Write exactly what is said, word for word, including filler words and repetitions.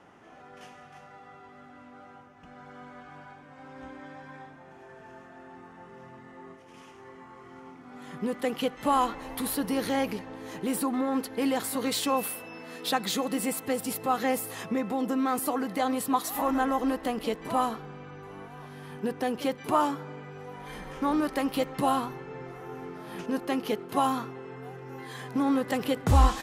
Ne t'inquiète pas, tout se dérègle. Les eaux montent et l'air se réchauffe. Chaque jour des espèces disparaissent. Mais bon, demain sort le dernier smartphone. Alors ne t'inquiète pas. Ne t'inquiète pas. Non, ne t'inquiète pas. Ne t'inquiète pas. Non, ne t'inquiète pas.